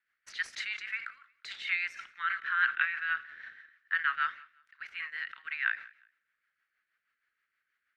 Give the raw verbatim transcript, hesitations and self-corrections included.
It's just too difficult to choose one part over another within the audio.